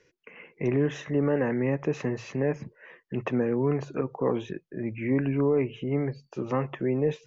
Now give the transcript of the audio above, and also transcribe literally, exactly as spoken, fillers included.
Ilul Sliman ɛemya ass n snat n tmerwin akked deg yulyu agim d tẓa n twinas